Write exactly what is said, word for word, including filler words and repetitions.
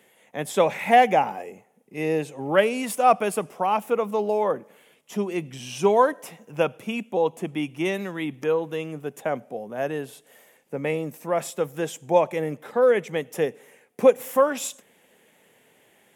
And so Haggai is raised up as a prophet of the Lord to exhort the people to begin rebuilding the temple. That is the main thrust of this book, an encouragement to put first